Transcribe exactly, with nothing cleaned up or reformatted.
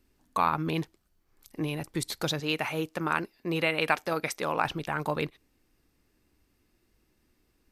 tehokkaammin, niin että pystytkö sä siitä heittämään. Niiden ei tarvitse oikeasti olla edes mitään kovin